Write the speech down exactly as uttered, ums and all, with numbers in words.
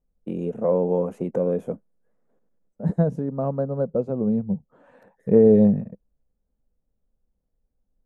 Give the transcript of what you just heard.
y robos y todo eso. Sí, más o menos me pasa lo mismo. Eh,